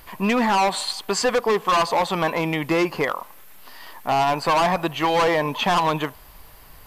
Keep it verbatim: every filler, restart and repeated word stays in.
New house, specifically for us, also meant a new daycare. Uh, and so I had the joy and challenge of